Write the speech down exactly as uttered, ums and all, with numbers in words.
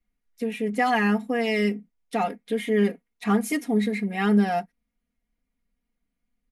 就是将来会找，就是长期从事什么样的？